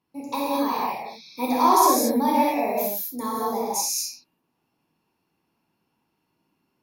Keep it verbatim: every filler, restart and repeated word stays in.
Empire, and also the Mother Earth novelette.